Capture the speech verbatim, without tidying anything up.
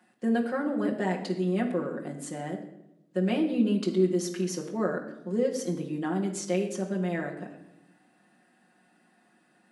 Then the colonel went back to the emperor and said, "The man you need to do this piece of work lives in the United States of America."